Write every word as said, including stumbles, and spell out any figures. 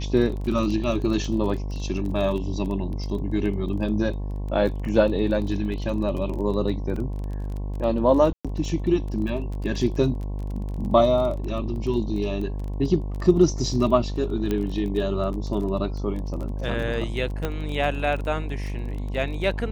İşte birazcık arkadaşımla vakit geçiririm. Bayağı uzun zaman olmuştu, onu göremiyordum. Hem de gayet güzel, eğlenceli mekanlar var. Oralara giderim. Yani vallahi çok teşekkür ettim ya. Gerçekten bayağı yardımcı oldun yani. Peki Kıbrıs dışında başka önerebileceğim bir yer var mı? Son olarak sorayım sana. Ee, yakın yerlerden düşün. Yani yakın